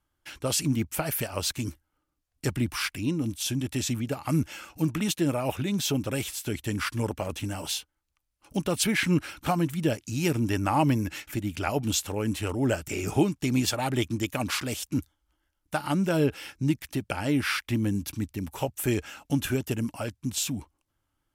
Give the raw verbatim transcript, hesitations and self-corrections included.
dass ihm die Pfeife ausging. Er blieb stehen und zündete sie wieder an und blies den Rauch links und rechts durch den Schnurrbart hinaus. Und dazwischen kamen wieder ehrende Namen für die glaubenstreuen Tiroler, die Hund, die Miserabligen, die ganz Schlechten. Der Anderl nickte beistimmend mit dem Kopfe und hörte dem Alten zu.